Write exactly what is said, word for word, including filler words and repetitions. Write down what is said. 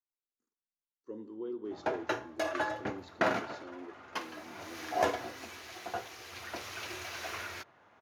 From the railway station, the distance comes the sound of trains.